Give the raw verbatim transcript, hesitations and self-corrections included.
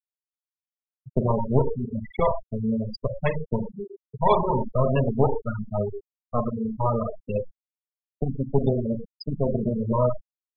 Because I was working in a shop and then I stopped paying for it. Oh no, I never worked around how other than highlights there. Since I've been doing a live